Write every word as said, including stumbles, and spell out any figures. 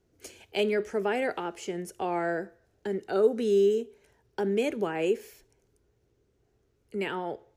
And your provider options are an O B, a midwife. Now,